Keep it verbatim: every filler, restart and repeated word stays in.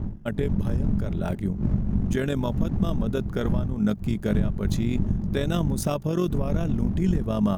માટે ભયંકર લાગ્યું. જેણે મફતમાં મદદ કરવાનું નક્કી કર્યા પછી તેના મુસાફરો દ્વારા લૂંટી લેવામાં